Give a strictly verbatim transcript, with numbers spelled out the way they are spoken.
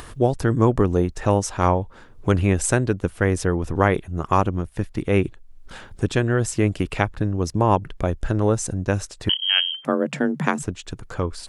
Walter Moberly tells how, when he ascended the Fraser with Wright in the autumn of fifty-eight, the generous Yankee captain was mobbed by penniless and destitute for return passage to the coast.